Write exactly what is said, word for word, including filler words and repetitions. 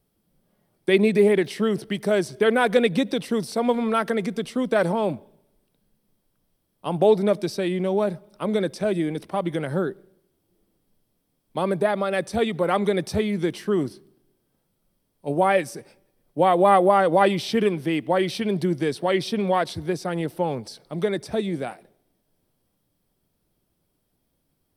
They need to hear the truth because they're not going to get the truth. Some of them are not going to get the truth at home. I'm bold enough to say, you know what? I'm going to tell you, and it's probably going to hurt. Mom and Dad might not tell you, but I'm going to tell you the truth. Or why it's why why why why you shouldn't vape, why you shouldn't do this, why you shouldn't watch this on your phones. I'm going to tell you that.